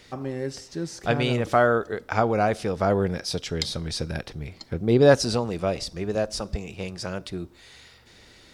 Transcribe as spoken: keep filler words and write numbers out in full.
I mean, it's just kind I mean, of... if I were, how would I feel if I were in that situation, somebody said that to me? Maybe that's his only vice. Maybe that's something he hangs on to